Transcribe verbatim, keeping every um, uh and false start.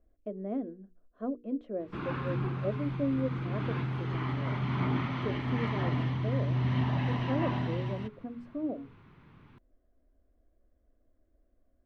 And then, how interested was in everything which happens to him here, to see how it's fair, and tell it to her when he comes home.